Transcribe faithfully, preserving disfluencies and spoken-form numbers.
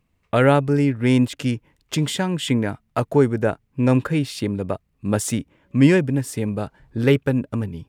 ꯑꯔꯥꯕꯜꯂꯤ ꯔꯦꯟꯖꯀꯤ ꯆꯤꯡꯁꯥꯡꯁꯤꯡꯅ ꯑꯀꯣꯏꯕꯗ ꯉꯝꯈꯩ ꯁꯦꯝꯂꯕ ꯃꯁꯤ ꯃꯤꯑꯣꯏꯕꯅ ꯁꯦꯝꯕ ꯂꯩꯄꯟ ꯑꯃꯅꯤ꯫